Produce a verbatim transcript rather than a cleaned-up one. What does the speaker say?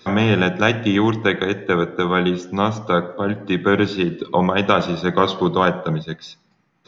Hea meel, et Läti juurtega ettevõte valis Nasdaq Balti börsid oma edasise kasvu toetamiseks.